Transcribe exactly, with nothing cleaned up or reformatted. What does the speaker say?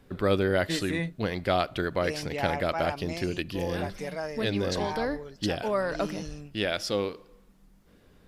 My brother actually sí, sí. went and got dirt bikes, and they kind of got back into it again. When and you were then, older? Yeah. Or, okay. Yeah, so